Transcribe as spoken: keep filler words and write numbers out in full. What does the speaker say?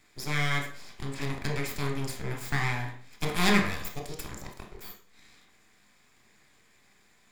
observe, and kind of understand things from afar, and analyze the details of things.